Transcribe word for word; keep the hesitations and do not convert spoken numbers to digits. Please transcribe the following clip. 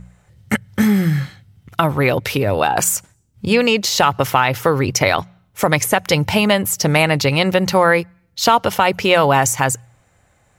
A real P O S. You need Shopify for retail. From accepting payments to managing inventory, Shopify P O S has